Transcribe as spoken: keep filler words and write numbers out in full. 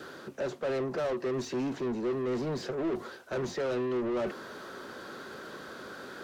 Esperem que el temps sigui fins i tot més insegur, amb cel ennuvolat.